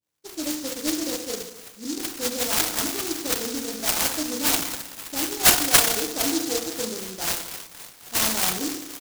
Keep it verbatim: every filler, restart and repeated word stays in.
கிடைத்த சுதந்திரத்தை இன்னும் கொஞ்சம் அனுபவிக்க வேண்டும் என்ற ஆசையினால் கன்னியாகுமரியை தள்ளி போட்டுக் கொண்டிருந்தார். ஆனாலும்